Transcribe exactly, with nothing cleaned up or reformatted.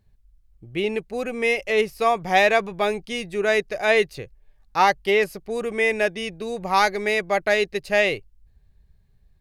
बिनपुरमे एहिसँ भैरबबंकी जुड़ैत अछि आ केशपुरमे नदी दू भागमे बँटैत छै।